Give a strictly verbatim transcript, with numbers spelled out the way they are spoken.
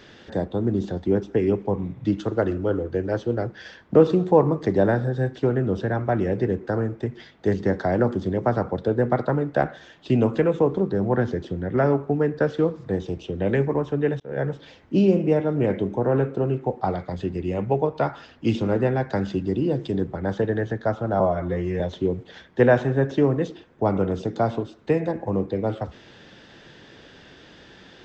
acto administrativo expedido por dicho organismo del orden nacional, nos informan que ya las excepciones no serán válidas directamente desde acá de la Oficina de Pasaportes Departamental, sino que nosotros debemos recepcionar la documentación, recepcionar la información de los ciudadanos y enviarla mediante un correo electrónico a la Cancillería en Bogotá, y son allá en la Cancillería quienes van a hacer en ese caso la validación de las excepciones, cuando en este caso tengan o no tengan su